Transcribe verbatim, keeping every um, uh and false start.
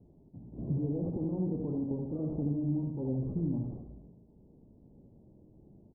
Llevó este nombre por encontrarse en un monte de encinas.